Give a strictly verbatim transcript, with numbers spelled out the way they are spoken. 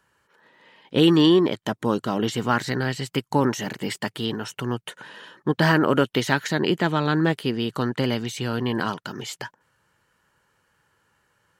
Ei niin, että poika olisi varsinaisesti konsertista kiinnostunut, mutta hän odotti Saksan Itävallan mäkiviikon televisioinnin alkamista.